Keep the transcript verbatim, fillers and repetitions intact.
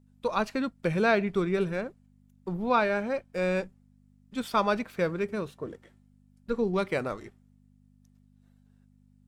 तो आज का जो पहला एडिटोरियल है वो आया है जो सामाजिक फैब्रिक है उसको लेके। देखो हुआ क्या ना, अभी